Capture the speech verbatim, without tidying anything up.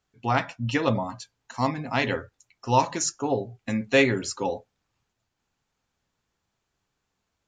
black guillemot, common eider, glaucous gull and Thayer's gull.